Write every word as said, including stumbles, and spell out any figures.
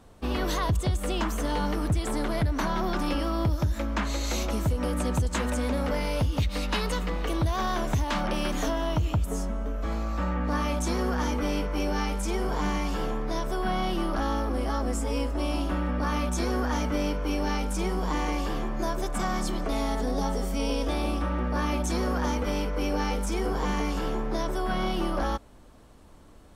You have to seem so distant when I'm holding you. Your fingertips are drifting away, and I fucking love how it hurts. Why do I, baby, why do I love the way you always, always leave me? Why do I, baby, why do I love the touch but never love the feeling? Why do I, baby, why do I love the way you are?